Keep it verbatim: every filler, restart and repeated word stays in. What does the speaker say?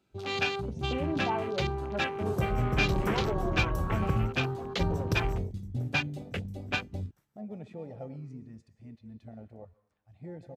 Sustained value of I'm going to show you how easy it is to paint an internal door, and here's what